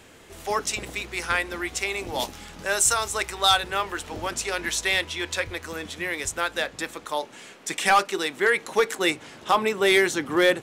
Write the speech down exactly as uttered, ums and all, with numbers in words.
fourteen feet behind the retaining wall. Now, that sounds like a lot of numbers, but once you understand geotechnical engineering, it's not that difficult to calculate very quickly how many layers of grid